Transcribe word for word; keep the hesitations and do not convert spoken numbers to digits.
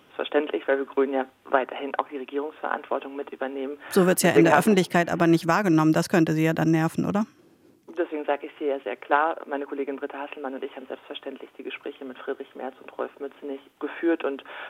Verständlich, weil wir Grünen ja weiterhin auch die Regierungsverantwortung mit übernehmen. So wird es ja in der Öffentlichkeit aber nicht wahrgenommen. Das könnte Sie ja dann nerven, oder? Deswegen sage ich Sie ja sehr klar, meine Kollegin Britta Hasselmann und ich haben selbstverständlich die Gespräche mit Friedrich Merz und Rolf Mützenich geführt und